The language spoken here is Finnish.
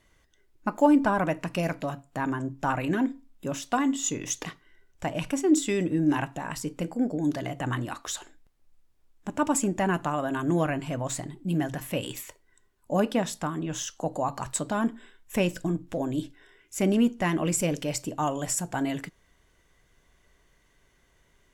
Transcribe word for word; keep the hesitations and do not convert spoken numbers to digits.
Mä koin tarvetta kertoa tämän tarinan jostain syystä. Tai ehkä sen syyn ymmärtää sitten, kun kuuntelee tämän jakson. Mä tapasin tänä talvena nuoren hevosen nimeltä Faith. Oikeastaan, jos kokoa katsotaan, Faith on poni. Se nimittäin oli selkeästi alle sata neljäkymmentä.